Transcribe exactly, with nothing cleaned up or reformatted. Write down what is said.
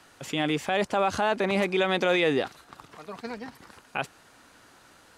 Al finalizar esta bajada tenéis el kilómetro diez ya. ¿Cuánto nos queda ya?